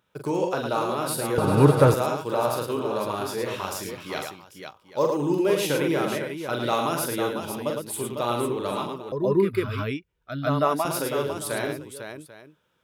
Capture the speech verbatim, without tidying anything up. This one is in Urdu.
کو علامہ سید مرتضی خلاصۃ العلماء سے حاصل کیا اور علوم شرعیہ میں علامہ سید محمد سلطان العلماء اور ان کے بھائی علامہ سید حسین